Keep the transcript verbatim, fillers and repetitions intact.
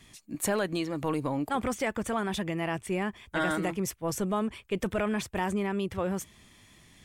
Celé dni sme boli vonku. No proste ako celá naša generácia, tak Áno. asi takým spôsobom. Keď to porovnáš s prázdninami tvojho